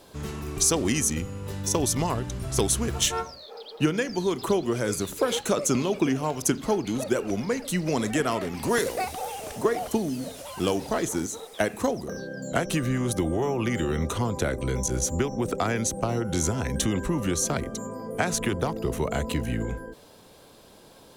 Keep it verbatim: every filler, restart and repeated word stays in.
So easy, so smart, so switch. Your neighborhood Kroger has the fresh cuts and locally harvested produce that will make you want to get out and grill. Great food, low prices at Kroger. AccuView is the world leader in contact lenses built with eye-inspired design to improve your sight. Ask your doctor for AccuView.